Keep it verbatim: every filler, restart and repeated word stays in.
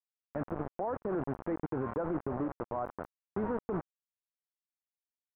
And so the bartender is safe because it doesn't dilute the vodka. These are some